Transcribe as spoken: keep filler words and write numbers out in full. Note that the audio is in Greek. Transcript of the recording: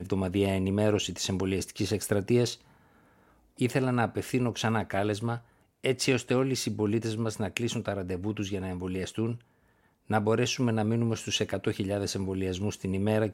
εβδομαδιαία ενημέρωση της εμβολιαστικής εκστρατείας, ήθελα να απευθύνω ξανά κάλεσμα έτσι ώστε όλοι οι συμπολίτες μας να κλείσουν τα ραντεβού τους για να εμβολιαστούν, να μπορέσουμε να μείνουμε στους εκατό χιλιάδες εμβολιασμούς την ημέρα